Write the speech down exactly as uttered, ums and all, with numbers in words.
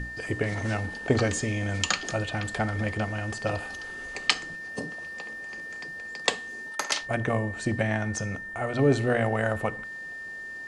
aping, you know, things I'd seen, and other times kind of making up my own stuff. I'd go see bands, and I was always very aware of what